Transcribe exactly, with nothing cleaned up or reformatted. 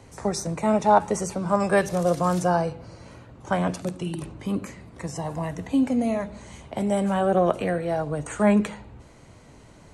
porcelain countertop. This is from Home Goods, my little bonsai plant with the pink, because I wanted the pink in there. And then my little area with Frank